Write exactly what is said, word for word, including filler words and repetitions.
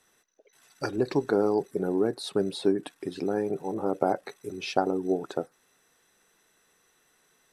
A little girl in a red swimsuit is laying on her back in shallow water.